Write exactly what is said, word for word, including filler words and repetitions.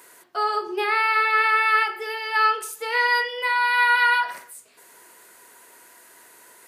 Ook na de langste nacht.